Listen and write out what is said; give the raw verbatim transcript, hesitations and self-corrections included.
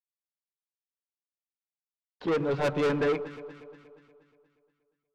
¿Quién nos atiende?